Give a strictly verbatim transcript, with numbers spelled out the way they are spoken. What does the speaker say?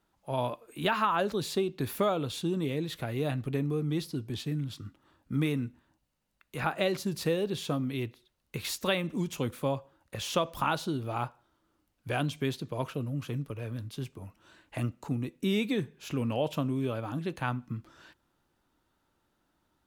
Og jeg har aldrig set det før eller siden i Alis karriere, han på den måde mistede besindelsen. Men jeg har altid taget det som et ekstremt udtryk for, at så presset var verdens bedste bokser nogensinde på daværende tidspunkt. Han kunne ikke slå Norton ud i revanchekampen.